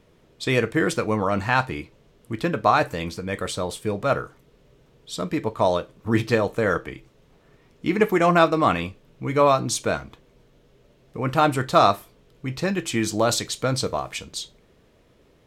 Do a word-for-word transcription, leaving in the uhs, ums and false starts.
See, it appears that when we're unhappy, we tend to buy things that make ourselves feel better. Some people call it retail therapy. Even if we don't have the money, we go out and spend. But when times are tough, we tend to choose less expensive options.